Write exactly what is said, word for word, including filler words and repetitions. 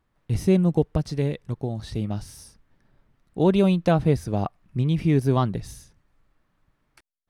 エスエムごじゅうはち で録音しています。オーディオインターフェースはミニフューズワンです。